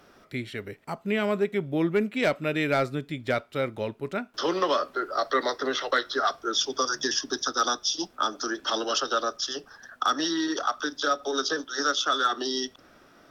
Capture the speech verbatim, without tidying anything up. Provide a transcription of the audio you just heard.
হিসেবে আপনি আমাদেরকে বলবেন কি আপনার এই রাজনৈতিক যাত্রার গল্পটা? ধন্যবাদ। আপনার মাধ্যমে সবাইকে, আপনার শ্রোতাদেরকে শুভেচ্ছা জানাচ্ছি, আন্তরিক ভালোবাসা জানাচ্ছি। আমি আপনি যা বলেছেন দুই হাজার সালে আমি